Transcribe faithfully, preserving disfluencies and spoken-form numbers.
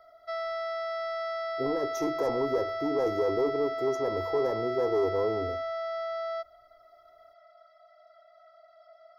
Una chica muy activa y alegre que es la mejor amiga de Heroine.